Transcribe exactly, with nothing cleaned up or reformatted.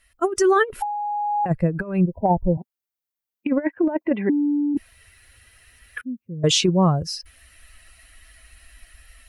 Oh, delightful, Becca, going to clap her. He recollected her creature as she was.